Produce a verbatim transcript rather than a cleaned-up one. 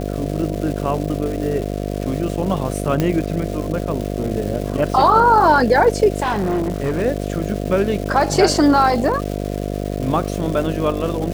kıvrıldı kaldı böyle. Çocuğu sonra hastaneye götürmek zorunda kaldık böyle ya. Gerçekten. Aa, gerçekten mi? Evet, çocuk böyle... Kaç ben, yaşındaydı? Maksimum ben o civarlarda on